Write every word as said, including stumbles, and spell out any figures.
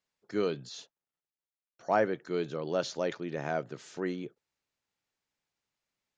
goods, private goods are less likely to have the free